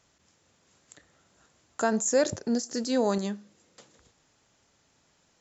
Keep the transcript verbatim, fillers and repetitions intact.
концерт на стадионе